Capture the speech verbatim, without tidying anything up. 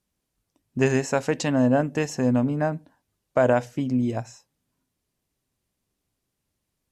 Desde esa fecha en adelante se denominan parafilias.